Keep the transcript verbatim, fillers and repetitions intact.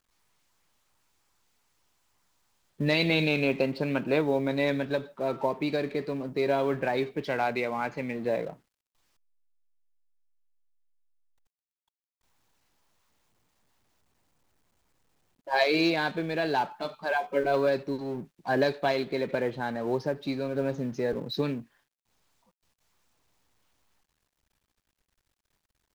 नहीं नहीं नहीं नहीं, टेंशन मत ले, वो मैंने मतलब कॉपी करके तुम तेरा वो ड्राइव पे चढ़ा दिया, वहां से मिल जाएगा। भाई यहाँ पे मेरा लैपटॉप खराब पड़ा हुआ है, तू अलग फाइल के लिए परेशान है, वो सब चीजों में तो मैं सिंसियर हूँ। सुन,